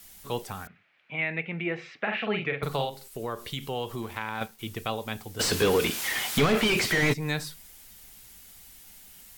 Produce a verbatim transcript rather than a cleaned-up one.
difficult time. And it can be especially difficult for people who have a developmental disability. You might be experiencing this